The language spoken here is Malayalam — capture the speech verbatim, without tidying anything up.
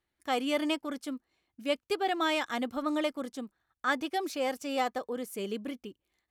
കരിയറിനെക്കുറിച്ചും വ്യക്തിപരമായ അനുഭവങ്ങളെക്കുറിച്ചും അധികം ഷെയർ ചെയ്യാത്ത ഒരു സെലിബ്രിറ്റി